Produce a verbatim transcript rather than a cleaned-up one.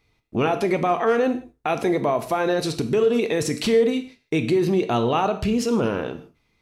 When I think about earning, I think about financial stability and security. It gives me a lot of peace of mind.